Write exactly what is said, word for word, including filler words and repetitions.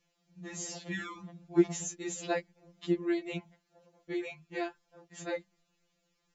This few weeks is like keep raining, raining, yeah, it's like